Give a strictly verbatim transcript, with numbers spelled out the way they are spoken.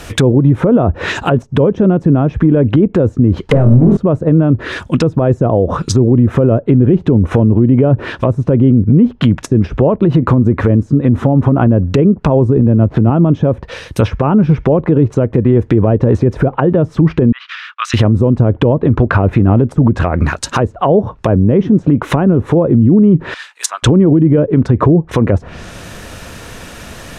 Rudi Völler. Als deutscher Nationalspieler geht das nicht. Er muss was ändern und das weiß er auch, so Rudi Völler in Richtung von Rüdiger. Was es dagegen nicht gibt, sind sportliche Konsequenzen in Form von einer Denkpause in der Nationalmannschaft. Das spanische Sportgericht, sagt der D F B weiter, ist jetzt für all das zuständig, was sich am Sonntag dort im Pokalfinale zugetragen hat. Heißt auch, beim Nations League Final Four im Juni ist Antonio Rüdiger im Trikot von Gast.